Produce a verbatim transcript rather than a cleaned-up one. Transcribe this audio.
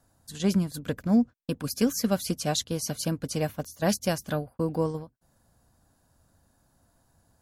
в жизни взбрыкнул и пустился во все тяжкие, совсем потеряв от страсти остроухую голову.